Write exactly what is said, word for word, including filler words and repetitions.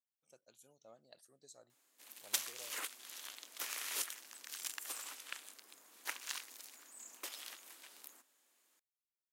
بتاعت ألفين وتمانية ألفين وتسعة دي، ولا انت ايه رايك؟